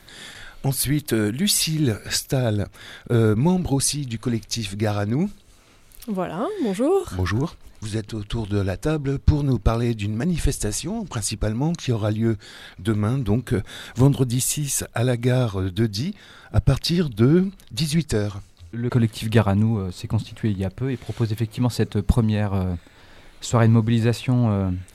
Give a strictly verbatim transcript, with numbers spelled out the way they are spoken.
Ensuite, euh, Lucille Stahl, euh, membre aussi du collectif Gare à nous. Voilà, bonjour. Bonjour. Vous êtes autour de la table pour nous parler d'une manifestation, principalement, qui aura lieu demain, donc euh, vendredi six à la gare de Die, à partir de dix-huit heures. Le collectif Gare à nous euh, s'est constitué il y a peu et propose effectivement cette première euh, soirée de mobilisation euh,